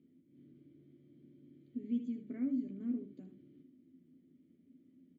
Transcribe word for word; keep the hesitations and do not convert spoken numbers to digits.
введи в браузер наруто